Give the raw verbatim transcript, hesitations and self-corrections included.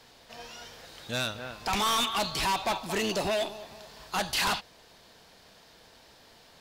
तमाम अध्यापक वृंद हों, अध्यापक